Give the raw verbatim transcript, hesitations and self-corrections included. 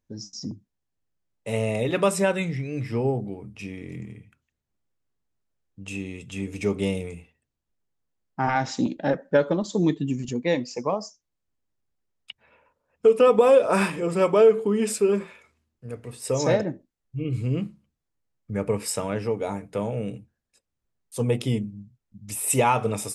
Assim. É, ele é baseado em, em jogo de, de, de videogame. Ah, sim. É, pior que eu não sou muito de videogame, você gosta? Eu trabalho, ah, eu trabalho com isso, né? Minha profissão é. Sério? Uhum. Minha profissão é jogar, então sou meio que viciado nessas